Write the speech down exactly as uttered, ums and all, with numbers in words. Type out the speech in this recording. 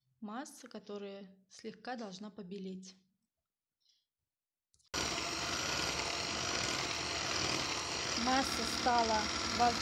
масса, которая слегка должна побелеть. Масса стала